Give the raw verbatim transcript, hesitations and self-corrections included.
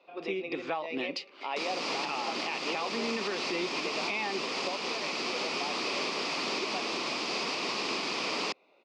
development uh, at Calvin University, and